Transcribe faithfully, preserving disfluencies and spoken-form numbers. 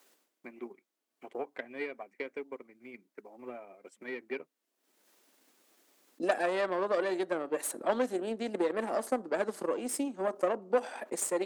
من دول متوقع ان هي بعد كده تكبر من ميم تبقى عمله رسميه كبيره؟ لا، هي الموضوع ده قليل جدا ما بيحصل. عملة الميم دي اللي بيعملها اصلا بيبقى هدفه الرئيسي هو التربح السريع